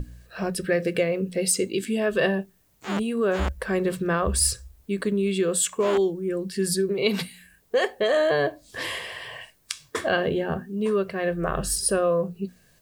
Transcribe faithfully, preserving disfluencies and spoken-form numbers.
how to play the game. They said if you have a newer kind of mouse, you can use your scroll wheel to zoom in. uh, yeah, newer kind of mouse. So